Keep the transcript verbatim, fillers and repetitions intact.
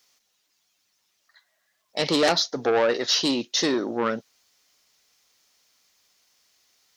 And he asked the boy if he, too, were in